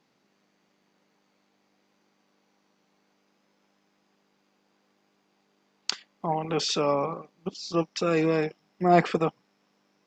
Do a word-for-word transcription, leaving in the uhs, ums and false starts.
اه لسه. بالظبط، ايوه ايوه، معاك في ده.